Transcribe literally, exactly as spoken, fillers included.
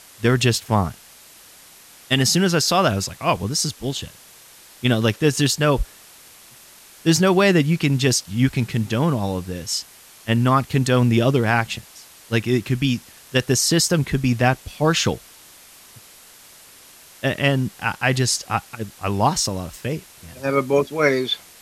They're just fine. And as soon as I saw that, I was like, oh, well, this is bullshit. You know, like there's, there's no, there's no way that you can just, you can condone all of this and not condone the other actions. Like it could be that the system could be that partial. And I just, I, I lost a lot of faith. Man. Have it both ways.